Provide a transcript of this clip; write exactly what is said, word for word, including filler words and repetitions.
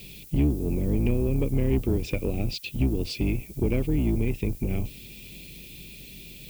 You will marry no one but Mary Bruce at last, you will see, whatever you may think now.